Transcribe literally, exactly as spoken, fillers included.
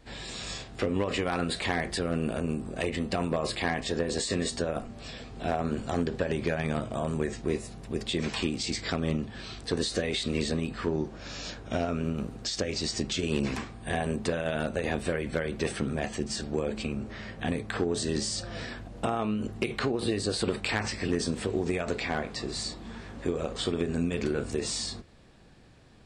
from Roger Allam's character and, and Adrian Dunbar's character, there's a sinister um, underbelly going on, on with, with, with Jim Keats. He's come in to the station, he's an equal um, status to Gene, and uh, they have very, very different methods of working, and it causes um, it causes a sort of cataclysm for all the other characters who are sort of in the middle of this